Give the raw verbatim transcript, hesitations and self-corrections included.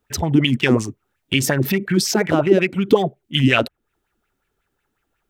en deux mille quinze. Et ça ne fait que s'aggraver avec le temps. Il y a